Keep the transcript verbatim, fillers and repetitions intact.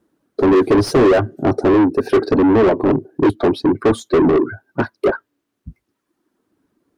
De brukade säga att han inte fruktade någon utom sin fostermor, Akka.